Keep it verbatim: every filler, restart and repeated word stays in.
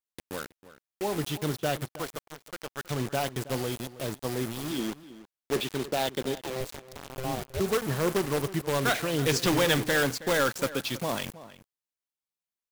Or when she comes back, of course, the whole trick of her coming back as the lady, as the Lady Eve, when she comes back and it goes, uh, Hubert and Herbert and all the people on the train. Is to win him fair and square, except that she's lying.